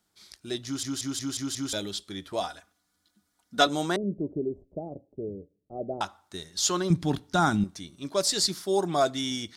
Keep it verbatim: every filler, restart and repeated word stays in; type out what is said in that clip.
le giuste giuste allo spirituale. Dal momento che le scarpe adatte sono importanti in qualsiasi forma di